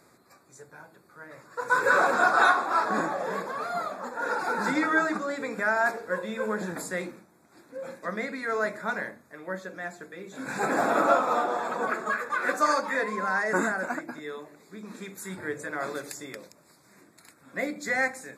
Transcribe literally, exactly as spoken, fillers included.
He's about to pray. Do you really believe in God, or do you worship Satan? Or maybe you're like Hunter and worship masturbation. It's all good, Eli. It's not a big deal. We can keep secrets in our lips sealed. Nate Jackson